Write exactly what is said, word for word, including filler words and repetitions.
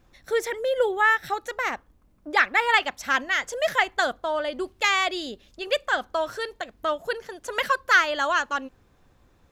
คือฉันไม่รู้ว่าเขาจะแบบอยากได้อะไรกับฉันน่ะฉันไม่เคยเติบโตเลยดูแกดิยังได้เติบโตขึ้นเติบโตขึ้นฉันไม่เข้าใจแล้วอ่ะตอน